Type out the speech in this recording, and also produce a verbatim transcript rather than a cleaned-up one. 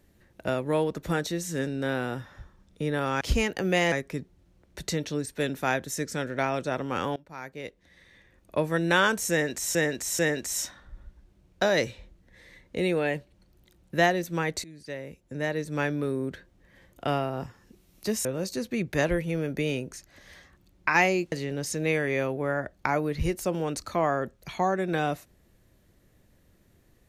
uh, roll with the punches. And, uh, you know, I can't imagine I could potentially spend five to six hundred dollars out of my own pocket over nonsense since, since, hey. Anyway, that is my Tuesday, and that is my mood. Uh, just let's just be better human beings. I imagine a scenario where I would hit someone's car hard enough